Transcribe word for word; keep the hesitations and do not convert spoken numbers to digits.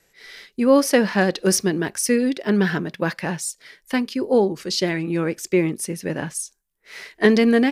You also heard Usman Maqsood and Mohammed Waqas. Thank you all for sharing your experiences with us. And in the next